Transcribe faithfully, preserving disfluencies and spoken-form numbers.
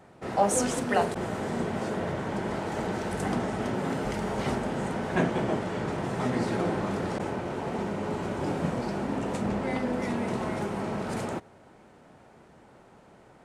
Ossos plat.